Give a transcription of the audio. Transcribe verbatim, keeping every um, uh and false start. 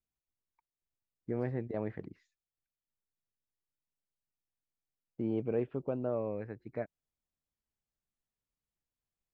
Yo me sentía muy feliz. Sí, pero ahí fue cuando esa chica,